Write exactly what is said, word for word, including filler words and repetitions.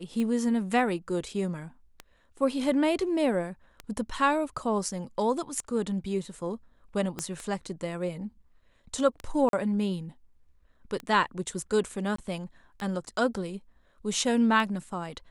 he was in a very good humour, for he had made a mirror with the power of causing all that was good and beautiful, when it was reflected therein, to look poor and mean, but that which was good for nothing and looked ugly was shown magnified